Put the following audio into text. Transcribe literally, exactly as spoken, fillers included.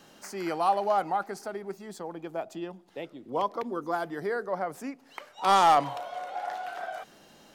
See, Olalawa and Marcus studied with you, so I want to give that to you. Thank you. Welcome. We're glad you're here. Go have a seat. Um,